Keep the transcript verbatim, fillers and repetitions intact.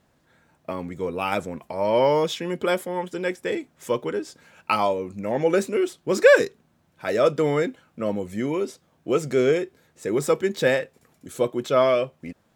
Um, we go live on all streaming platforms the next day. Fuck with us. Our normal listeners, what's good? How y'all doing? Normal viewers, what's good? Say what's up in chat. We fuck with y'all. We